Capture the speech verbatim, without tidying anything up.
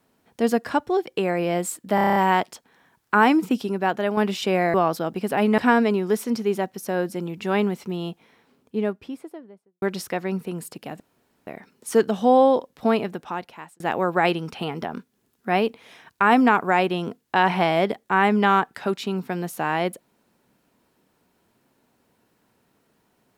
there's a couple of areas that I'm thinking about that I wanted to share with you all as well, because I know you come and you listen to these episodes and you join with me, you know, pieces of this, we're discovering things together. So the whole point of the podcast is that we're writing tandem, right? I'm not writing ahead. I'm not coaching from the sides.